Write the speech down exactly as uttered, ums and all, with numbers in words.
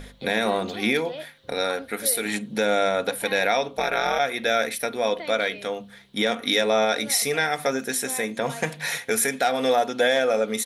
né, lá no Rio. Ela é professora de- da, da Federal do Pará e da Estadual do Pará. Entendi. Então, e, a- e ela ensina a fazer T C C. Então, eu sentava no lado dela, ela me